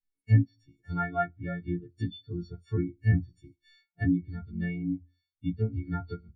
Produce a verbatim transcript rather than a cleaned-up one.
entity. And I like the idea that digital is a free entity, and you can have a name. You don't even have to